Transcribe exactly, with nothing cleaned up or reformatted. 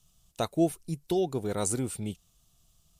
Таков итоговый разрыв мечты.